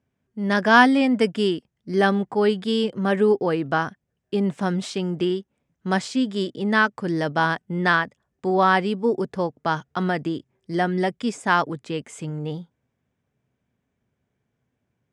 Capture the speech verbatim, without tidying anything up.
ꯅꯥꯒꯥꯂꯦꯟꯗꯒꯤ ꯂꯝꯀꯣꯏꯒꯤ ꯃꯔꯨꯑꯣꯏꯕ ꯏꯟꯐꯝꯁꯤꯡꯗꯤ ꯃꯁꯤꯒꯤ ꯏꯅꯥꯛ ꯈꯨꯜꯂꯕ ꯅꯥꯠ ꯄꯨꯋꯥꯔꯤꯕꯨ ꯎꯠꯊꯣꯛꯄ ꯑꯃꯗꯤ ꯂꯝꯂꯛꯀꯤ ꯁꯥ ꯎꯆꯦꯛꯁꯤꯡꯅꯤ꯫